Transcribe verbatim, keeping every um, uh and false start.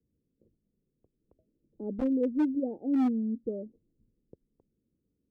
Abolo vivia enyi ngutɔ.